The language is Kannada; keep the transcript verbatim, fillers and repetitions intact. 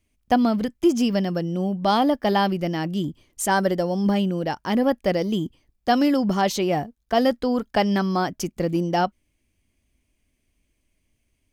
ತಮ್ಮ ವೃತ್ತಿಜೀವನವನ್ನು ಬಾಲಕಲಾವಿದನಾಗಿ ಸಾವಿರದ ಒಂಬೈನೂರ ಅರವತ್ತರಲ್ಲಿ ತಮಿಳು ಭಾಷೆಯ ಕಲತೂರ್ ಕನ್ನಮ್ಮ ಚಿತ್ರದಿಂದ